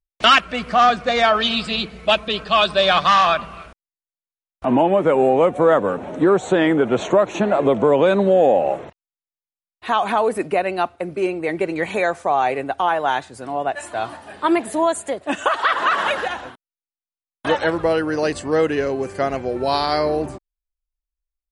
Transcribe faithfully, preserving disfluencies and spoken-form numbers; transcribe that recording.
Not because they are easy, but because they are hard. A moment that will live forever. You're seeing the destruction of the Berlin Wall. How How is it getting up and being there and getting your hair fried and the eyelashes and all that stuff? I'm exhausted. Everybody relates rodeo with kind of a wild,